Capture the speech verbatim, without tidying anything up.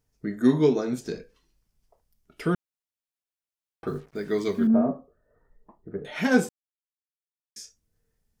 We Google Lensed it. Turn that goes over mm-hmm. top. If it has